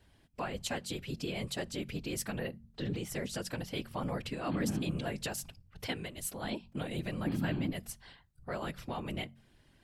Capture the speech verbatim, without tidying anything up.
by ChatGPT, and ChatGPT is going to do research that's going to take one or two hours mm-hmm. in like just ten minutes, like not even like mm-hmm. five minutes or like one minute.